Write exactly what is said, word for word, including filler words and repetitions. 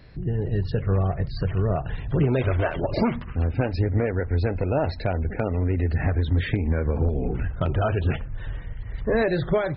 et cetera, et cetera. What do you make of that, Watson? I fancy it may represent the last time the Colonel needed to have his machine overhauled. Undoubtedly. Yeah, it is quite